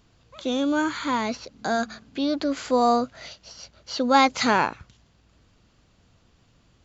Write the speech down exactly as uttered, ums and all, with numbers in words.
Jim has a beautiful sweater.